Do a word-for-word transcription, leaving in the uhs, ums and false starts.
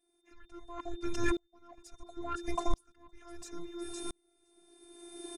The door opened and when I went to the quarters and closed the door behind him.